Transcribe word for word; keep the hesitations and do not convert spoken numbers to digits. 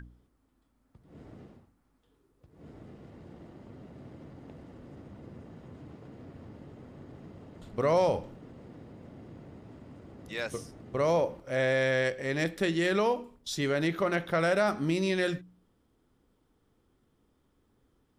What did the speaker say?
Bro. Yes. Bro, eh, en este hielo, si venís con escalera, mini en el...